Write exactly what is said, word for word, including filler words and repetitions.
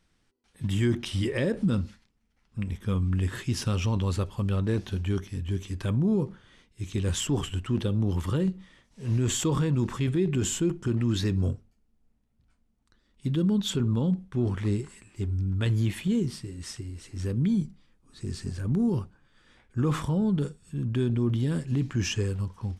Dieu qui aime, comme l'écrit saint Jean dans sa première lettre, Dieu qui est, Dieu qui est amour, et qui est la source de tout amour vrai, ne saurait nous priver de ceux que nous aimons. Il demande seulement, pour les, les magnifier, ces, ces, ces amis, ces, ces amours, l'offrande de nos liens les plus chers. Donc on